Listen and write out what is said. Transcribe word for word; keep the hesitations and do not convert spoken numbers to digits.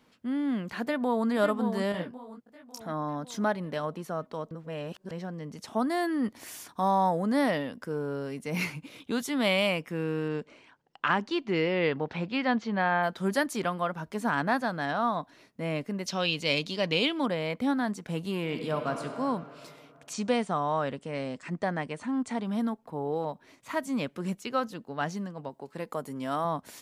음, 다들 뭐 오늘 여러분들 어, 주말인데 어디서 또 왜 내셨는지. 저는 어, 오늘 그 이제 요즘에 그 아기들 뭐 백일잔치나 돌잔치 이런 거를 밖에서 안 하잖아요. 네, 근데 저희 이제 아기가 내일 모레 태어난 지 백 일이어가지고 집에서 이렇게 간단하게 상차림 해놓고 사진 예쁘게 찍어주고 맛있는 거 먹고 그랬거든요.